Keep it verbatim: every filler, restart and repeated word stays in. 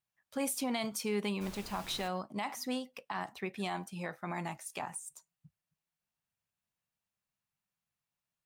Please tune in to the You Mentor Talk Show next week at three p.m. to hear from our next guest.